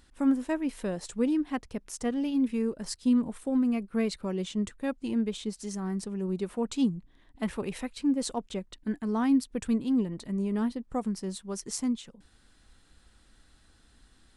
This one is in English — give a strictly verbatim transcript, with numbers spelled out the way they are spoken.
From the very first, William had kept steadily in view a scheme of forming a great coalition to curb the ambitious designs of Louis the fourteenth, and for effecting this object, an alliance between England and the United Provinces was essential.